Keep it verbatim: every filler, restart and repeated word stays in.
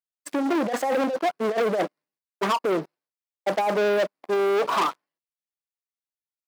Simple इधर side में देखो, इधर इधर यहाँ पे बता दे आपको। हाँ